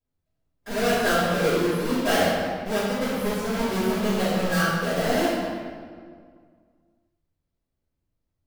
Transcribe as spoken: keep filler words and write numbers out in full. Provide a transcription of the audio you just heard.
Relação televisiva não precisa ser uma coisa que é